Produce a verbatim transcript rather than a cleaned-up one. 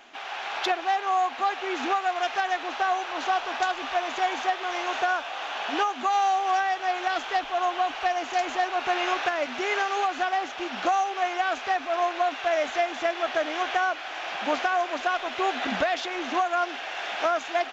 Червено, който излъга вратаря Густаво Брусато в тази петдесет и седма минута. Но гол е на Илян Стефанов в петдесет и седмата минута. един на нула за Левски. Гол на Илян Стефанов в петдесет и седмата минута. Густаво Брусато тук беше излъган след